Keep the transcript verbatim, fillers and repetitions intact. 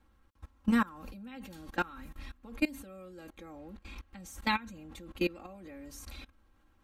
Now, imagine a guy walking through the door and starting to give orders